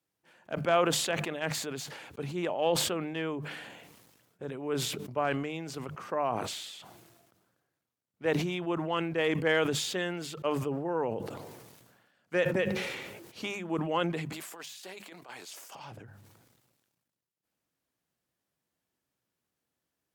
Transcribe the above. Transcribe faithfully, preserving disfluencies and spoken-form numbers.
about a second Exodus, but he also knew that it was by means of a cross that he would one day bear the sins of the world, that, that he would one day be forsaken by his Father.